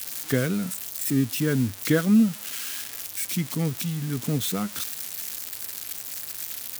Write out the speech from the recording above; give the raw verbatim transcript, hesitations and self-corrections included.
Quelle et Étienne Kern qui, qui le consacrent